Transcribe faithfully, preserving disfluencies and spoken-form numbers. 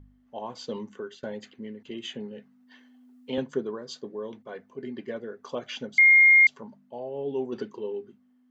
awesome for science communication and for the rest of the world by putting together a collection of from all over the globe